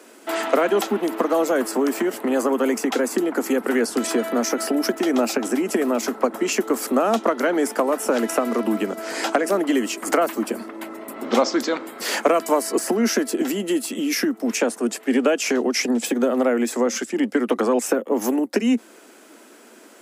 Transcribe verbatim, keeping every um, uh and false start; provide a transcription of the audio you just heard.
Радио «Спутник» продолжает свой эфир. Меня зовут Алексей Красильников. Я приветствую всех наших слушателей, наших зрителей, наших подписчиков на программе «Эскалация» Александра Дугина. Александр Гелевич, здравствуйте. Здравствуйте. Рад вас слышать, видеть и еще и поучаствовать в передаче. Очень всегда нравились ваши эфиры. Теперь вот оказался внутри.